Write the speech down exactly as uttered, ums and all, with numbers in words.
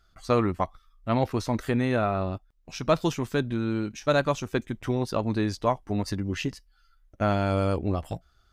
Pour ça, le, enfin, vraiment, il faut s'entraîner à... Je suis pas trop sur le fait de... Je suis pas d'accord sur le fait que tout le monde sait raconter des histoires. Pour moi, c'est du bullshit. Euh, on l'apprend.